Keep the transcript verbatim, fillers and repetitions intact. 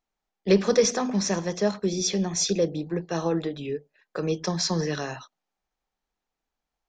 Les protestants conservateurs positionnent ainsi la Bible, parole de Dieu, comme étant sans erreur.